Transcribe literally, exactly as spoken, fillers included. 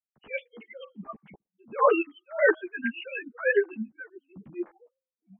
Yes, when he goes about the doors and stars, are going to shine brighter than you've ever seen before.